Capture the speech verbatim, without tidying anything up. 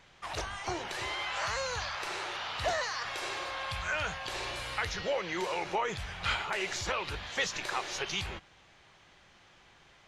I should warn you, old boy, I excelled at fisticuffs at Eton.